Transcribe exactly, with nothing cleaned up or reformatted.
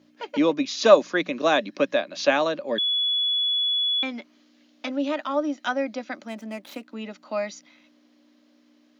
You will be so freaking glad you put that in a salad or... And, and we had all these other different plants in there. Chickweed, of course.